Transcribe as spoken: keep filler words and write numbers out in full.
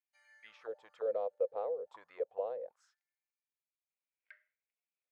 Be sure to turn off the power to the appliance.